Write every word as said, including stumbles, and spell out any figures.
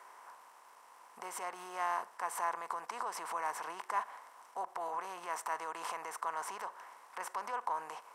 Desearía casarme contigo si fueras rica o pobre y hasta de origen desconocido, respondió el conde.